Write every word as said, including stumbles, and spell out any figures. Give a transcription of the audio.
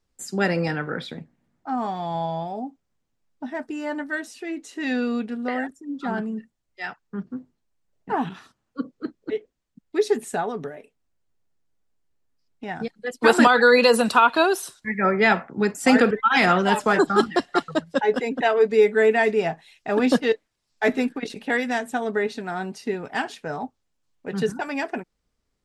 wedding anniversary. Oh, well, happy anniversary to Dolores and Johnny. Yeah. Mm-hmm. Oh, it, we should celebrate. Yeah. yeah that's probably, with margaritas and tacos? There you go. Yeah. With Cinco de Mayo. That's why it's on there. I think that would be a great idea. And we should, I think we should carry that celebration on to Asheville, which mm-hmm. is coming up in